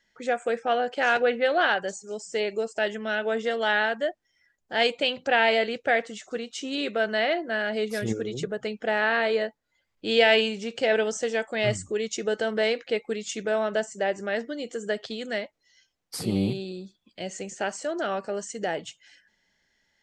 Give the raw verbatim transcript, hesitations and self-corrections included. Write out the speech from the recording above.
já foi fala que a água é gelada. Se você gostar de uma água gelada, aí tem praia ali perto de Curitiba, né? Na região de Sim. Curitiba tem praia. E aí, de quebra, você já conhece Curitiba também, porque Curitiba é uma das cidades mais bonitas daqui, né? Sim. E é sensacional aquela cidade.